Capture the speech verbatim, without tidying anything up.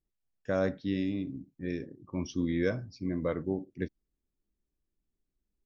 cada quien eh, con su vida. Sin embargo,